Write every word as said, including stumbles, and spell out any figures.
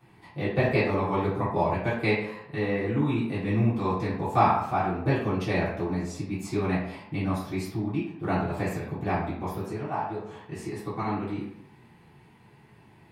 E perché ve lo voglio proporre? Perché eh, lui è venuto tempo fa a fare un bel concerto, un'esibizione nei nostri studi durante la festa del compleanno di Posto Zero Radio, e sto parlando di